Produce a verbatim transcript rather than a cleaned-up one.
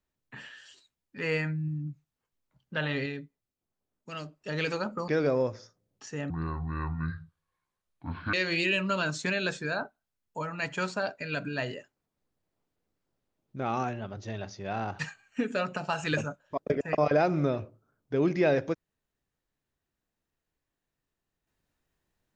Eh, dale, eh, bueno, ¿a qué le toca? Creo Pregunta. que a vos. Se llama, Me, me, me. ¿Prefiero ¿quiere vivir en una mansión en la ciudad o en una choza en la playa? No, en una mansión en la ciudad. Esa no está fácil esa. ¿De qué Sí. estaba hablando? De última, después